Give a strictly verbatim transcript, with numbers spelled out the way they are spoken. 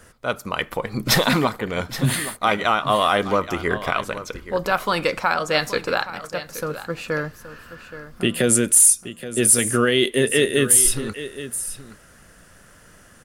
That's my point. I'm not gonna. I, I I'd love to hear Kyle's answer. We'll definitely get Kyle's answer to that next episode for sure. Because it's because it's a great. It, it, it's it's.